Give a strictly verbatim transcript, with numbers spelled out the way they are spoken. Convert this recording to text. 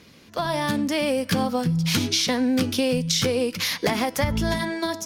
Ajándéka vagy, semmi kétség, lehetetlen nagy